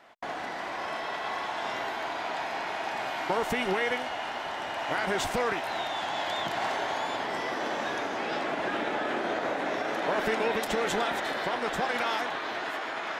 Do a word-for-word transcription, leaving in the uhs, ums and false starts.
Murphy waiting at his thirty. Murphy moving to his left from the twenty-nine.